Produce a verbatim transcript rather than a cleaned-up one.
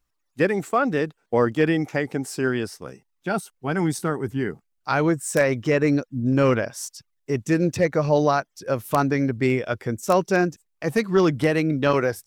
getting funded, or getting taken seriously? Jess, why don't we start with you? I would say getting noticed. It didn't take a whole lot of funding to be a consultant. I think really getting noticed